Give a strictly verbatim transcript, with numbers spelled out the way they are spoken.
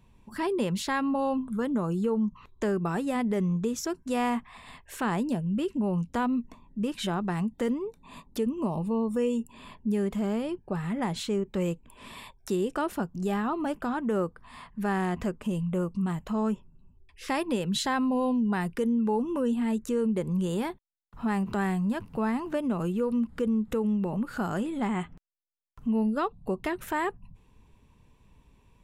Khái niệm sa môn với nội dung từ bỏ gia đình đi xuất gia, phải nhận biết nguồn tâm, biết rõ bản tính, chứng ngộ vô vi, như thế quả là siêu tuyệt. Chỉ có Phật giáo mới có được và thực hiện được mà thôi. Khái niệm sa môn mà Kinh bốn mươi hai chương định nghĩa hoàn toàn nhất quán với nội dung Kinh Trung Bổn Khởi là nguồn gốc của các pháp.